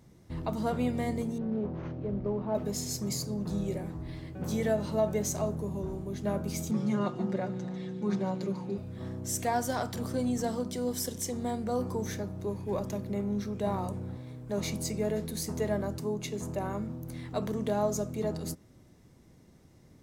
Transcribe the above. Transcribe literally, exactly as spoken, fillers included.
A v hlavě mé není nic, jen dlouhá bez smyslů díra. Díra v hlavě z alkoholu, možná bych s tím měla ubrat, možná trochu. Zkáza a truchlení zahltilo v srdci mém velkou však plochu a tak nemůžu dál. Další cigaretu si teda na tvou čest dám a budu dál zapírat ostatní.